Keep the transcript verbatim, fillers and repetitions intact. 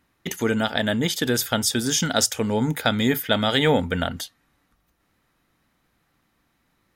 Das Gebiet wurde nach einer Nichte des französischen Astronomen Camille Flammarion benannt.